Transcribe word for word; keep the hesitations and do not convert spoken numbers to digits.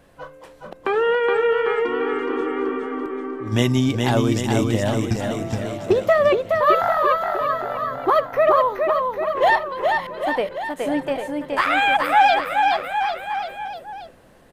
Many, many hours later. さて、さて、続いて、続いて、続いて。